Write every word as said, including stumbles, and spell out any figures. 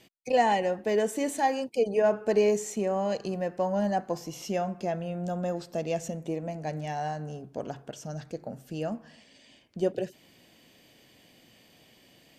Claro, pero si es alguien que yo aprecio y me pongo en la posición que a mí no me gustaría sentirme engañada ni por las personas que confío, yo prefiero...